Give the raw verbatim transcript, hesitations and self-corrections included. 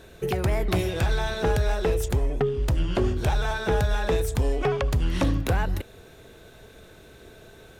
Get ready. La la la la, let's go. La la la la, let's go. Drop it.